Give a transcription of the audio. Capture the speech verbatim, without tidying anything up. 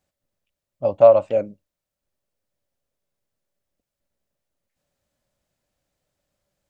لو تعرف يعني.